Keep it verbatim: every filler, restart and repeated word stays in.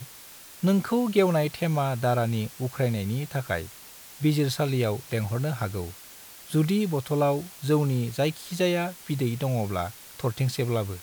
नोंखौ गेवनाय थेमा दारानि उख्रायनायनि थाखाय बिजिरसालियाव लेंहरनो हागौ जुदि बथलाव जौनि जायखिजाया बिदै दङब्ला थरथिंसेब्लाबो।